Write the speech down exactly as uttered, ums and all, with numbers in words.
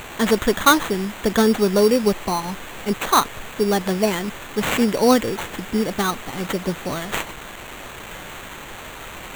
As a precaution, the guns were loaded with ball, and Chop, who led the van, received orders to beat about the edge of the forest.